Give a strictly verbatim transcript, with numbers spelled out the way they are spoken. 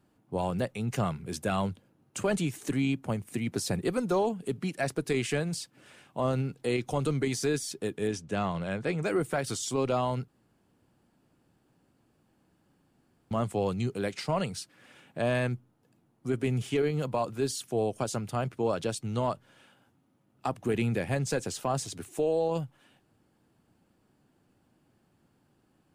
while net income is down twenty-three point three percent. Even though it beat expectations, on a quantum basis, it is down. And I think that reflects a slowdown for new electronics. And we've been hearing about this for quite some time. People are just not upgrading their handsets as fast as before.